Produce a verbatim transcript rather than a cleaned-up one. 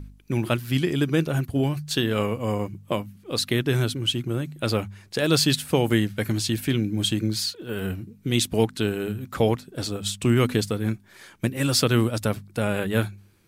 nogle ret vilde elementer, han bruger til at, at, at, at skabe den her musik med, ikke? Altså, til allersidst får vi, hvad kan man sige, filmmusikkens øh, mest brugte kort, altså strygeorkestret ind. Men ellers så er det jo, altså, der, der, ja,